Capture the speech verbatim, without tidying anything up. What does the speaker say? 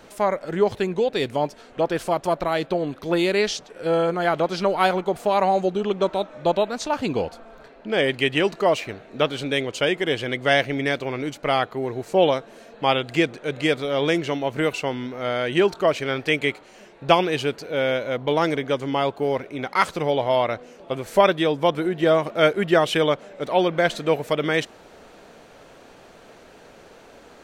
Voor richting Godit, want dat is voor twee, drie ton kleer is. Uh, nou ja, dat is nou eigenlijk op voorhand wel duidelijk dat dat, dat, dat net slag in gaat. Nee, het gaat yield kosten. Dat is een ding wat zeker is. En ik weig je net aan een uitspraak over hoe volle. Maar het gaat, het gaat linksom of rechtsom uh, yield kosten. En dan denk ik, dan is het uh, belangrijk dat we met elkaar in de achterholen houden. Dat we voor het yield wat we uitjagen zullen het allerbeste doen voor de meeste.